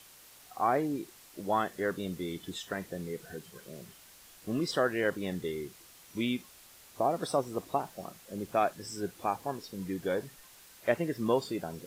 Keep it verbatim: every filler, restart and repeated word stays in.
I want Airbnb to strengthen neighborhoods we're in. When we started Airbnb, we thought of ourselves as a platform, and we thought this is a platform that's going to do good. I think it's mostly done good.